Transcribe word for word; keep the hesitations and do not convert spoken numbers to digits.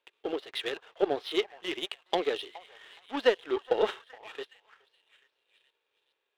homosexuel, romancier, lyrique, engagé. Vous êtes le off du festival.